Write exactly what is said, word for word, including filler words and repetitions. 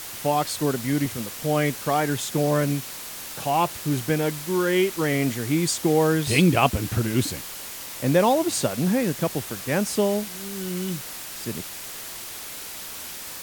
Fox scored a beauty from the point. Kreider scoring. Kopp, who's been a great Ranger, he scores. Dinged up and producing. And then all of a sudden, hey, a couple for Gensel. Mm. Sidney